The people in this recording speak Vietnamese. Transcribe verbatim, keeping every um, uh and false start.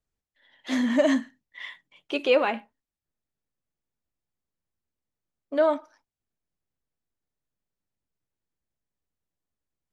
Kiểu kiểu vậy, đúng không?